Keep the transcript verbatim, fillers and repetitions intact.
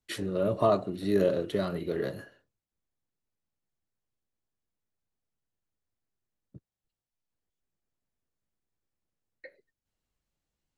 是文化古迹的这样的一个人。